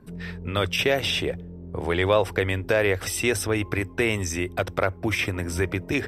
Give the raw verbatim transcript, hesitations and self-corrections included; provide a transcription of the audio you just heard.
но чаще выливал в комментариях все свои претензии от пропущенных запятых